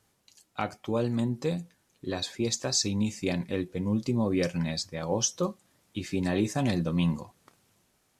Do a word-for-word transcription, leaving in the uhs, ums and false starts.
Actualmente, las fiestas se inician el penúltimo viernes de agosto y finalizan el domingo.